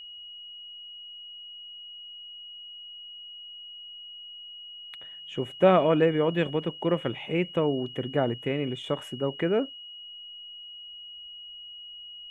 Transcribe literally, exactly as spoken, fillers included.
شفتها، اه، اللي هي بيقعدوا يخبطوا الكرة في الحيطة وترجع لتاني للشخص ده وكده.